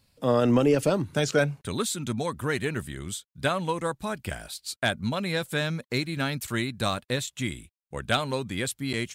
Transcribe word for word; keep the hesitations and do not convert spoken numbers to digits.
on Money F M. Thanks, Glenn. To listen to more great interviews, download our podcasts at money f m eight nine three dot s g or download the S B H